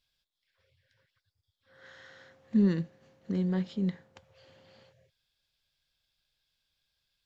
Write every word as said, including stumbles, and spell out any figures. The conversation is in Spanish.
Mm, me imagino.